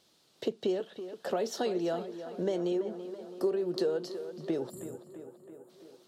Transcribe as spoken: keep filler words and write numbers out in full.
Pupur, croeshoelio, menyw, gwrywdod, buwch.